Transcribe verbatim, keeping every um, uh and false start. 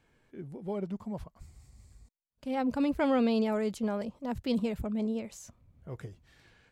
Hvor, hvor er det, du kommer fra? Okay, I'm coming from Romania originally, and I've been here for many years. Okay.